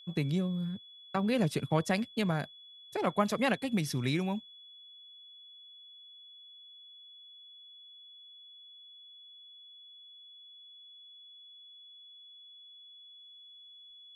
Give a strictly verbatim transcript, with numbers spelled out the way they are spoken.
Tình yêu tao nghĩ là chuyện khó tránh nhưng mà chắc là quan trọng nhất là cách mình xử lý đúng không?